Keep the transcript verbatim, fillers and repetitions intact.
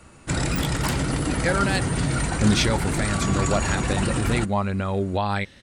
internet and the show for fans who know what happened. They want to know why.